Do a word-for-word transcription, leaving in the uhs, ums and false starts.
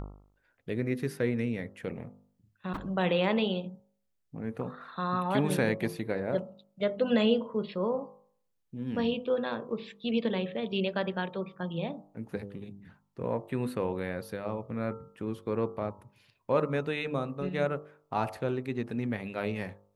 लेकिन ये चीज़ सही नहीं है एक्चुअल में। हाँ, बढ़िया नहीं है। वही तो। हाँ, और क्यों नहीं सहे तो क्या। किसी का यार। जब जब तुम नहीं खुश हो, हम्म। वही तो ना, उसकी भी तो लाइफ है, जीने का अधिकार तो उसका भी है। Exactly exactly। तो आप क्यों सहोगे ऐसे, आप अपना चूज करो पाथ। और मैं तो यही मानता हूँ कि यार हम्म। आजकल की जितनी महंगाई है,